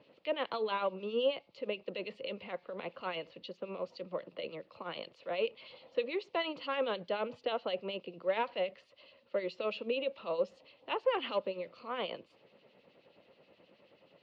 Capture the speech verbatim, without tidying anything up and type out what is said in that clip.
It's going to allow me to make the biggest impact for my clients, which is the most important thing, your clients, right? So if you're spending time on dumb stuff like making graphics for your social media posts, that's not helping your clients.